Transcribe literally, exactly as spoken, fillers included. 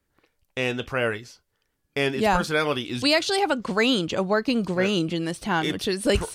and the prairies. And its yeah. personality is... We actually have a grange, a working grange in this town, which is like pr-